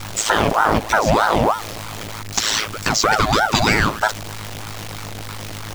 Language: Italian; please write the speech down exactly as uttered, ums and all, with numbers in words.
Assolutamente no!